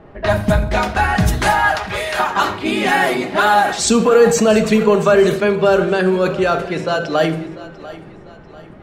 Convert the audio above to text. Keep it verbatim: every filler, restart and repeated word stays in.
Super hits ninety three point five F M पर मैं हूं अकी आपके साथ लाइव।